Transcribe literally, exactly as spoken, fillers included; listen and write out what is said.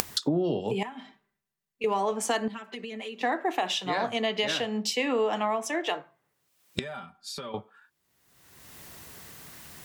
school. Yeah. You all of a sudden have to be an H R professional yeah, in addition yeah. to an oral surgeon. Yeah. So